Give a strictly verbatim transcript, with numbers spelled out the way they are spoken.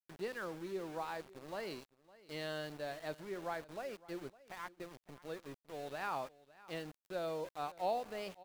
dinner, we arrived late, and uh, as we arrived late, it was packed, it was completely sold out, and so uh, all they